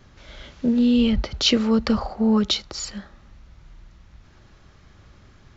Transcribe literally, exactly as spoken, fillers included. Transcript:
нет чего-то хочется